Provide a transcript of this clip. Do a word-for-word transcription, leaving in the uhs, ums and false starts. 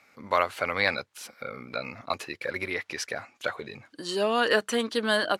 bara fenomenet, den antika eller grekiska tragedin? Ja, jag tänker mig att